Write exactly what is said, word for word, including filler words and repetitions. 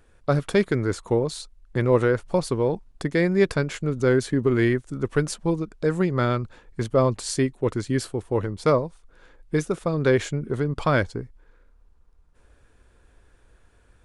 I have taken this course, in order, if possible, to gain the attention of those who believe that the principle that every man is bound to seek what is useful for himself is the foundation of impiety.